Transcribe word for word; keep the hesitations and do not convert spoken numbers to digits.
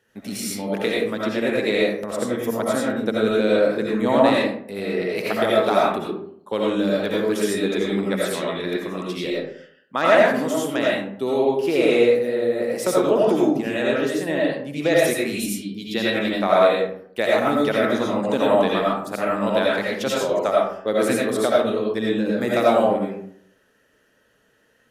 tantissimo, perché immaginerete che lo schema di informazione all'interno dell'Unione è cambiato tanto con l'evoluzione delle comunicazioni, delle tecnologie, ma è anche uno strumento che è stato molto utile nella gestione di diverse crisi di genere alimentare, che a noi chiaramente sono molte note, ma saranno note anche a chi ci ascolta, come per esempio lo scandalo del metanolo